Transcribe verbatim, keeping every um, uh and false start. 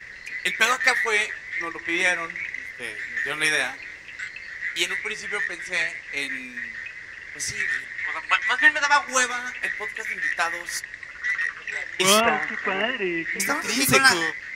El pedo acá fue, nos lo pidieron, este, nos dieron la idea, y en un principio pensé en, pues sí, o sea, más bien me daba hueva el podcast de invitados. Wow, qué padre, qué intrínseco.